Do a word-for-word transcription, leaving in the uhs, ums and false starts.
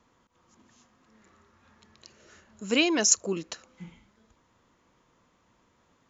время скульт